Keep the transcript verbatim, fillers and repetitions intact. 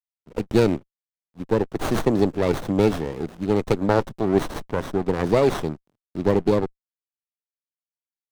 again, you've got to put systems in place to measure. If you're going to take multiple risks across the organization, you've got to be able